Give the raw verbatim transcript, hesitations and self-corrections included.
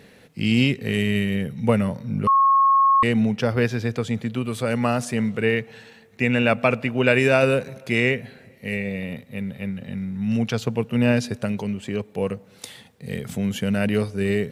Y eh, bueno, lo que muchas veces estos institutos además siempre tienen la particularidad que eh, en, en, en muchas oportunidades están conducidos por eh, funcionarios de